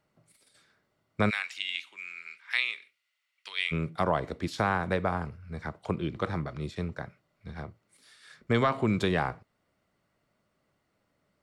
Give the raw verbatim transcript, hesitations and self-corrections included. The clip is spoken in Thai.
นานๆทีคุณให้ตัวเองอร่อยกับพิซซ่าได้บ้างนะครับคนอื่นก็ทำแบบนี้เช่นกันนะครับไม่ว่าคุณจะอยาก